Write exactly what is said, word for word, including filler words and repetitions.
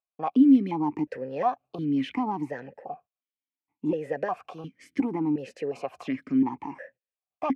Na imię miała Petunia i mieszkała w zamku. Jej zabawki z trudem mieściły się w trzech komnatach.